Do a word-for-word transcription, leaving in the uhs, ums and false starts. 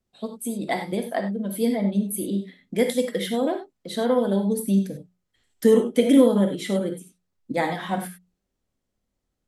حطي اهداف قد ما فيها ان انت ايه، جاتلك اشاره اشاره ولو بسيطه، تر- تجري ورا الاشاره دي، يعني حرف.